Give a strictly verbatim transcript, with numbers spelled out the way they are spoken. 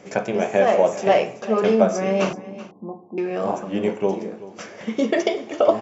cutting my hair for ten, like clothing ten plus brand material. Oh, Uniqlo. Uniqlo.